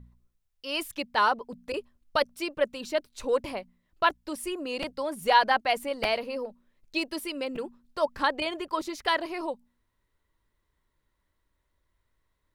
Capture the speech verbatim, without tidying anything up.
ਇਸ ਕਿਤਾਬ ਉੱਤੇ ਪੱਚੀ ਪ੍ਰਤੀਸ਼ਤ ਛੋਟ ਹੈ ਪਰ ਤੁਸੀਂ ਮੇਰੇ ਤੋਂ ਜ਼ਿਆਦਾ ਪੈਸੇ ਲੈ ਰਹੇ ਹੋ। ਕੀ ਤੁਸੀਂ ਮੈਨੂੰ ਧੋਖਾ ਦੇਣ ਦੀ ਕੋਸ਼ਿਸ਼ ਕਰ ਰਹੇ ਹੋ?